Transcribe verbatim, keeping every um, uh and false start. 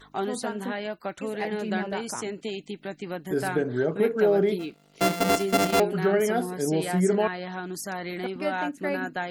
अनुसन्धाय कठोरेण दण्डयिष्यन्ते इति प्रतिबद्धता व्यक्तवती। अनुसारेणैव आत्मना